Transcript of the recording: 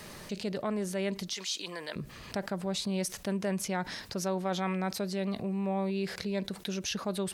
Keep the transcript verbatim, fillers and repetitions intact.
kiedy on jest zajęty czymś innym. Taka właśnie jest tendencja, to zauważam na co dzień u moich klientów, którzy przychodzą z